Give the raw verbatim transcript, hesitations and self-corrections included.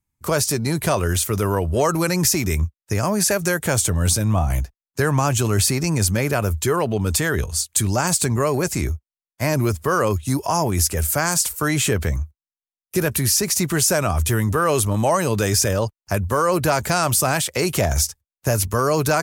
Quest new colors for their award-winning seating, they always have their customers in mind. Their modular seating is made out of durable materials to last and grow with you. And with Burrow, you always get fast, free shipping. Get up to sixty percent off during Burrow's Memorial Day sale at burrow.com slash ACAST. That's burrow.